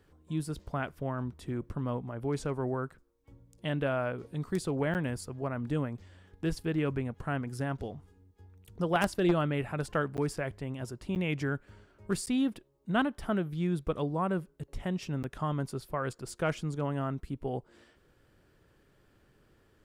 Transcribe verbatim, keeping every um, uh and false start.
use this platform to promote my voiceover work and uh, increase awareness of what I'm doing. This video being a prime example. The last video I made, how to start voice acting as a teenager, received not a ton of views, but a lot of attention in the comments as far as discussions going on, people